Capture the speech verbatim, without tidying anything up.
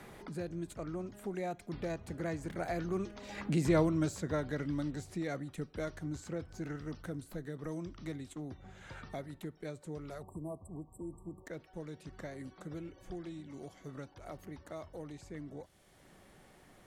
ዘድምጽሉን ፉልያት ጉዳያት ትግራይ ዝራአሉን ጊዜያውን መሰጋገርን መንግስቲ ኣብ ኢትዮጵያ ከምስረት ዝርርብ ከምስተገብረውን ገሊጹ ኣብ ኢትዮጵያ ዝተወላዑ ኩናት ውጥት ውድቀት ፖለቲካ እዩ ክብል ፉሊ ልኡኽ ሕብረት ኣፍሪካ ኦሊሴንጎ